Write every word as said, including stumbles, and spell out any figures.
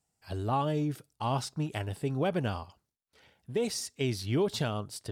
a live Ask Me Anything webinar. This is your chance to